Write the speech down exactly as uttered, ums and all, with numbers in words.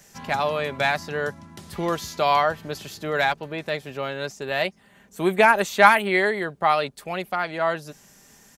Callaway Ambassador Tour Star, Mister Stuart Appleby. Thanks for joining us today. So we've got a shot here. You're probably twenty-five yards